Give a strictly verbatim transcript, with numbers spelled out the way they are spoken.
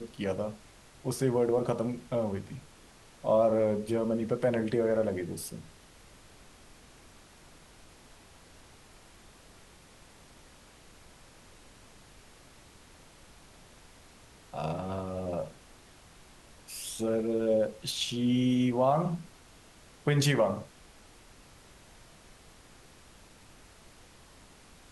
किया था, उससे वर्ल्ड वॉर खत्म अ, हुई थी। और जर्मनी पे पेनल्टी वगैरह लगी थी उससे। आ, सर शीवांग, पिंशीवांग।